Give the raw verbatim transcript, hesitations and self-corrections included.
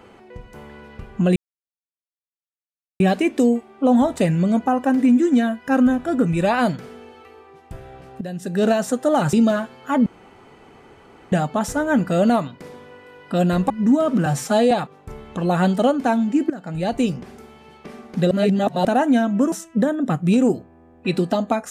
Melihat itu, Long Hao Chen mengepalkan tinjunya karena kegembiraan. Dan segera setelah lima, ada pasangan keenam. Keenam dua belas sayap, perlahan terentang di belakang Yating. Dalam lima bataranya berus dan empat biru. Itu tampak